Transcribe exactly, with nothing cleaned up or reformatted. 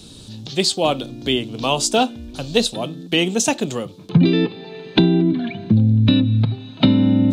this one being the master, and this one being the second room.